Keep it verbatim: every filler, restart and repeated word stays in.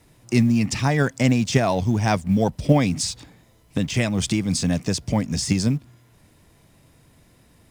in the entire N H L who have more points than Chandler Stevenson at this point in the season.